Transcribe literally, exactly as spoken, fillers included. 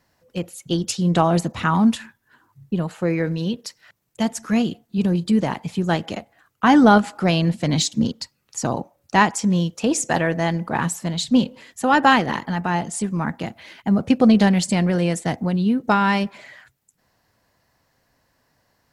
it's eighteen dollars a pound, you know, for your meat. That's great. You know, you do that if you like it. I love grain finished meat. So that to me tastes better than grass finished meat. So I buy that and I buy it at the supermarket. And what people need to understand really is that when you buy